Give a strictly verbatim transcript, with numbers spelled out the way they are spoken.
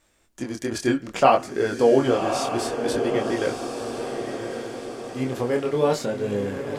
det, vil, det vil stille dem klart øh, dårligere, hvis, hvis, hvis han ikke er en del af det. Line, forventer du også, at, øh, at